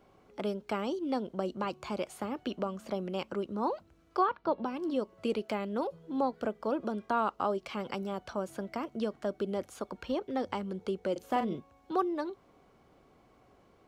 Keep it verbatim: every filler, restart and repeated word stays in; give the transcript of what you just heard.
Rừng cái nâng bày bạch thay rẽ xá bị bong sài mẹ rụi móng. Cót có bán dược tirica nút một protocol bần to oi khang anh nhà thò sân cát dược tờ pinnet sọc phép nơi ai mình tì bệt sân. Môn nâng